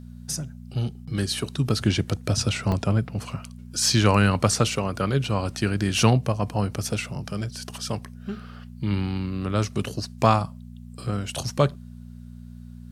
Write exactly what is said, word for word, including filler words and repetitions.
Mmh. Mais surtout parce que j'ai pas de passage sur Internet, mon frère. Si j'aurais un passage sur Internet, j'aurais attiré des gens par rapport à mes passages sur Internet, c'est très simple. Mmh. Hum, là, je me trouve pas... Euh, je trouve pas